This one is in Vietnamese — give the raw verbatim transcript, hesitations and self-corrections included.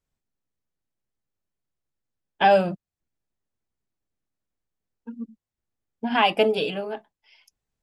Ừ, nó hài kinh dị luôn á.